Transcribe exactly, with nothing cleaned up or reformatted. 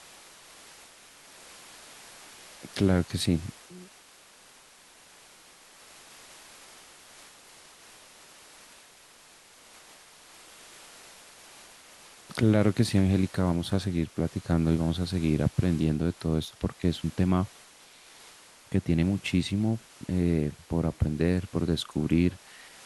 Claro que sí. Claro que sí, Angélica, vamos a seguir platicando y vamos a seguir aprendiendo de todo esto porque es un tema que tiene muchísimo eh, por aprender, por descubrir